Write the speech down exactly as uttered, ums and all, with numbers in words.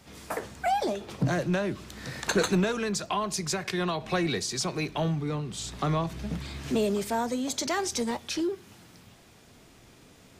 Really? Uh, no. Look, the Nolans aren't exactly on our playlist. It's not the ambience I'm after. Me and your father used to dance to that tune.